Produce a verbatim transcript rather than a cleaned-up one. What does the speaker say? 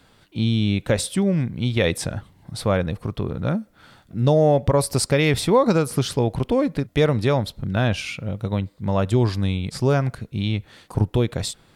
и костюм, и яйца, сваренные вкрутую, да? Но просто, скорее всего, когда ты слышишь слово «крутой», ты первым делом вспоминаешь какой-нибудь молодежный сленг и крутой костюм.